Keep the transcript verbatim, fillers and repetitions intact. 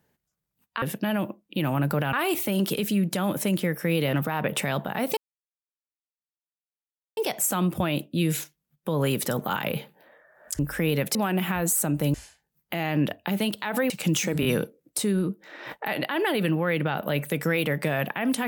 And I don't, you know, want to go down. I think if you don't think you're creative in a rabbit trail, but I think, I think at some point you've believed a lie. And creative one has something, and I think every to contribute to, and I'm not even worried about like the greater good. I'm talking